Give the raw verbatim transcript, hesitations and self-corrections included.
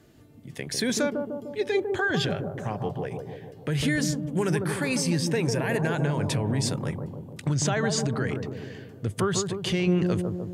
You think Susa? You think Persia? Probably. But here's one of the craziest things that I did not know until recently. When Cyrus the Great, the first king of